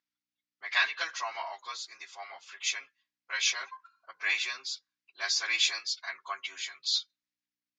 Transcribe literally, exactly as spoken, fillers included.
Mechanical trauma occurs in the form of friction, pressure, abrasions, lacerations, and contusions.